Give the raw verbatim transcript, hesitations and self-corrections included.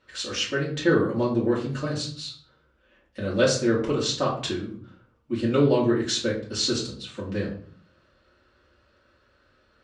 are spreading terror among the working classes, and unless they are put a stop to, we can no longer expect assistance from them.